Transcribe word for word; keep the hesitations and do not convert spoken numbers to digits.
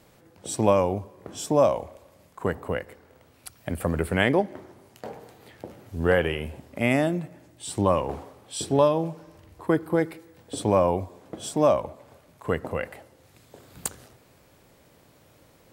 slow, slow, quick, quick. And from a different angle, ready, and slow, slow, quick, quick, slow, slow, quick, quick.